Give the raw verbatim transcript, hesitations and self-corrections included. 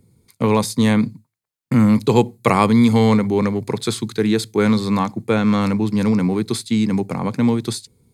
vlastně toho právního nebo, nebo procesu, který je spojen s nákupem nebo změnou nemovitostí nebo práva k nemovitosti.